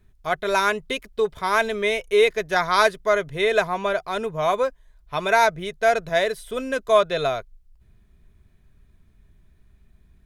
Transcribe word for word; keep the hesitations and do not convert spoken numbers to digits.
Atlantic तूफानमे एक जहाज पर भेल हमर अनुभव हमरा भीतर धरि सुन्न कऽ देलक।